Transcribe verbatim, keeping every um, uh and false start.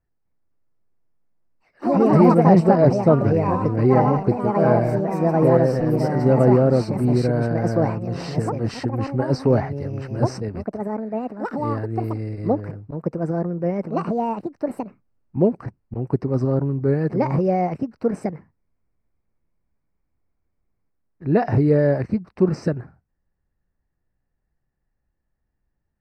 هي هي ملهاش بقى ستاندر، يعني ما هي ممكن تبقى آه، زي غيارة كبيرة، مش مش مش مقاس واحد، يعني مش مقاس ثابت يعني. ممكن تبقى صغير من بيانات. لا هي اكيد طول السنه. ممكن ممكن تبقى صغير من بيانات. لا هي اكيد طول السنه. لا هي اكيد طول السنة.